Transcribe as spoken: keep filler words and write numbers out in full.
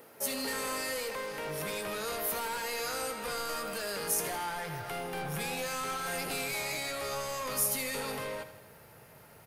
Tonight we will fly above the sky. We are heroes too.